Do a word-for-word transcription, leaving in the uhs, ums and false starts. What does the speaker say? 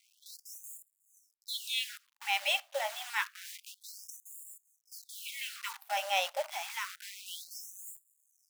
Mẹ biết là niêm mạc liên tục vài ngày có thể làm